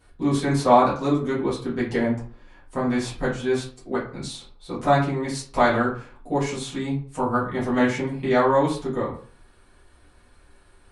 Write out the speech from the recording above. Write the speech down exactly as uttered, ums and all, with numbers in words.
Lucian saw that little good was to be gained from this prejudiced witness, so thanking Miss Tyler cautiously for her information, he arose to go.